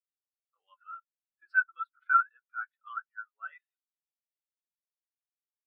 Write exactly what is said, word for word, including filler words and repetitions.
I love that. Who's had the most profound impact on your life?